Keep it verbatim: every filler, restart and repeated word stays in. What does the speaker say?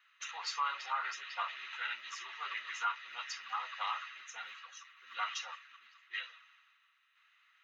Anspruchsvollen Tagesetappen können Besucher den gesamten Nationalpark mit seinen verschiedenen Landschaften durchqueren.